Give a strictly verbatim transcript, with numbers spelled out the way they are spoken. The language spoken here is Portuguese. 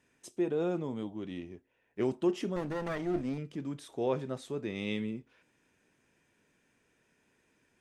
Esperando, meu guri. Eu tô te mandando aí o link do Discord na sua D M.